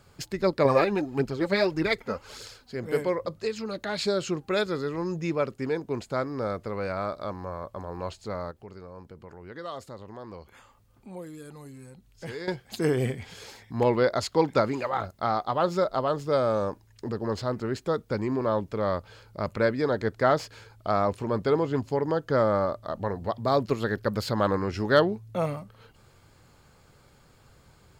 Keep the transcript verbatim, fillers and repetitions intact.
estic al calendari mentre jo feia el directe. O sigui, en Pepo és una caixa de sorpreses, és un divertiment constant uh, treballar amb, uh, amb el nostre coordinador, en Pepo Rubio. Què tal estàs, Armando? Muy bien, muy bien. Sí? Sí. Molt bé. Escolta, vinga, va. Uh, abans de, abans de, de començar l'entrevista tenim una altra uh, prèvia, en aquest cas. Uh, el Formentera ens informa que... Uh, bueno, vosaltres aquest cap de setmana no jugueu. Uh -huh.